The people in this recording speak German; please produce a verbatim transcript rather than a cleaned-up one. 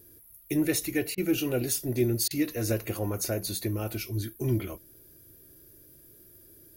Investigative Journalisten denunziert er seit geraumer Zeit systematisch, um sie unglaubwürdig zu machen.